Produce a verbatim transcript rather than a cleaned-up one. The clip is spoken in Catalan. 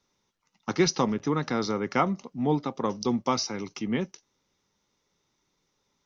Aquest home té una casa de camp molt a prop d'on passa el Quimet?